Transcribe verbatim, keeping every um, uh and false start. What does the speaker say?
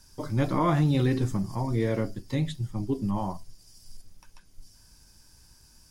Ook net ôfhingje litte fan allegearre betingsten fan bûtenôf.